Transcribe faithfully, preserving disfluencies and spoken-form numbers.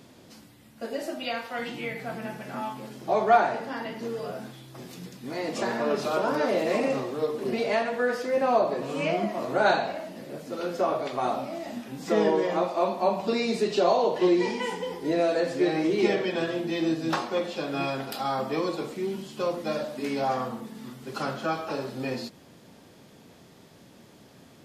Because this will be our first year coming up in August. All right. To kind of do a... Man, time is flying, ain't it? It'll be anniversary in August. Yeah. All right. That's what I'm talking about. Yeah. So I'm, I'm, I'm pleased that y'all are pleased. You know, that's good yeah, to hear. He came in and he did his inspection, and uh, there was a few stuff that the um, the contractors missed.